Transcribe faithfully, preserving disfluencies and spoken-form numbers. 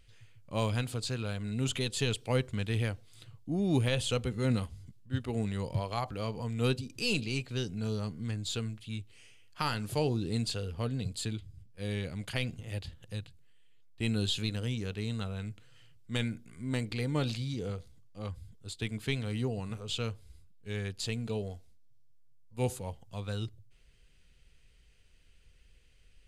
Og han fortæller, at nu skal jeg til at sprøjte med det her. Uha, så begynder byboen jo at rable op om noget, de egentlig ikke ved noget om, men som de har en forudindtaget holdning til, øh, omkring, at, at det er noget svineri og det ene og det andet. Men man glemmer lige at, at, at stikke en finger i jorden, og så øh, tænke over, hvorfor og hvad.